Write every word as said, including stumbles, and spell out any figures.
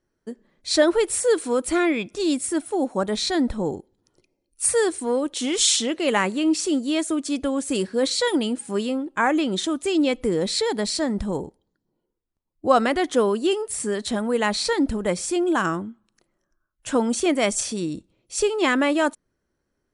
神会赐福参与第一次复活的圣徒，赐福只使给了因信耶稣基督水和圣灵福音而领受罪孽得赦的圣徒。我们的主因此成为了圣徒的新郎。从现在起，新娘们要